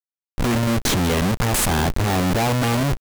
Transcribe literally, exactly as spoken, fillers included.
คุณเขียนภาษาไทยได้ไหม